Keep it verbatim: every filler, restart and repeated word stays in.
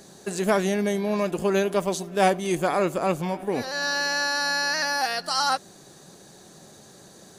زفافه الميمون ودخوله القفص الذهبي فألف ألف مبروك.